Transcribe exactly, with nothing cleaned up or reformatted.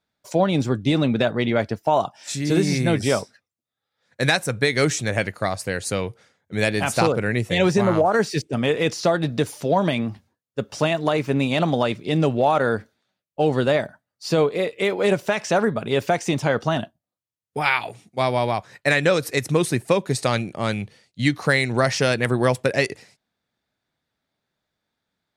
Californians were dealing with that radioactive fallout. Jeez. So this is no joke. And that's a big ocean that had to cross there. So, I mean, that didn't Absolutely. stop it or anything. And it was wow. in the water system. It, it started deforming the plant life and the animal life in the water over there. So it, it, it affects everybody. It affects the entire planet. Wow. Wow, wow, wow. And I know it's it's mostly focused on, on Ukraine, Russia, and everywhere else, but I,